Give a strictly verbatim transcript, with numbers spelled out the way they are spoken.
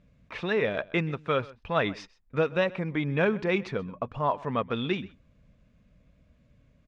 clear in the first place that there can be no datum apart from a belief.